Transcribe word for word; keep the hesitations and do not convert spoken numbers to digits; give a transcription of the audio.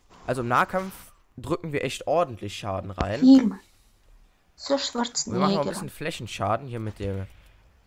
Also im Nahkampf drücken wir echt ordentlich Schaden rein. So Schwarzenegger. Wir machen auch ein bisschen Flächenschaden hier mit der